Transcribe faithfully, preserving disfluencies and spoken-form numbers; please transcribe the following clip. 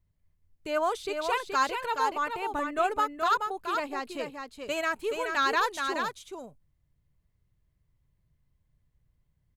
તેઓ શિક્ષણ કાર્યક્રમો માટે ભંડોળમાં કાપ મૂકી રહ્યા છે, તેનાથી હું નારાજ છું.